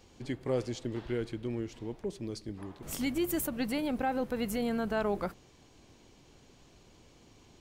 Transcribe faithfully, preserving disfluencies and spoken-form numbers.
Этих праздничных мероприятий, думаю, что вопросов у нас не будет. Следить за соблюдением правил поведения на дорогах.